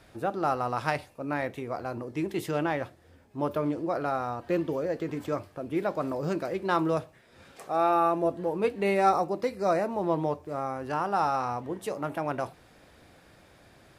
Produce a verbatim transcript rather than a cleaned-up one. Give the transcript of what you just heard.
Rất là là là hay. Con này thì gọi là nổi tiếng từ xưa này rồi. Một trong những gọi là tên tuổi ở trên thị trường, thậm chí là còn nổi hơn cả ích năm luôn. À, một bộ mic D Acoustic G S một một một à, giá là bốn triệu năm trăm ngàn đồng.